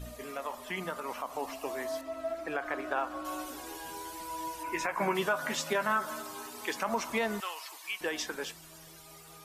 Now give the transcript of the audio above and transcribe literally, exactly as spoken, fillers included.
en la doctrina de los apóstoles, en la caridad. Esa comunidad cristiana que estamos viendo su vida y se despide